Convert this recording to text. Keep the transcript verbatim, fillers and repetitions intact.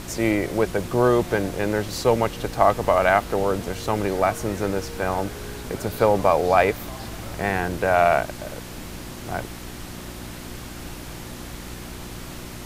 see with the group, and, and there's so much to talk about afterwards. There's so many lessons in this film. It's a film about life, and uh, I,